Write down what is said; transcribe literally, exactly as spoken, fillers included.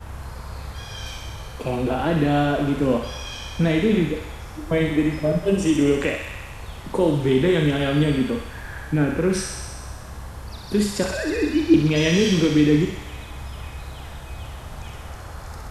kok nggak ada gitu loh. Nah itu juga main jadi konten sih dulu, kayak kok beda ya mie ayamnya gitu. Nah terus terus mie ayamnya juga beda gitu.